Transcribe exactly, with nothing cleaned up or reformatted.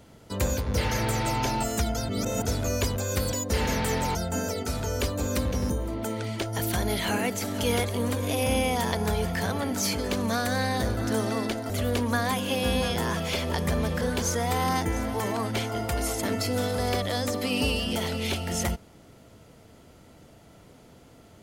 I find it hard to get in air. I know you're coming to my door. Through my hair, I got my guns at war. And it's time to let us be.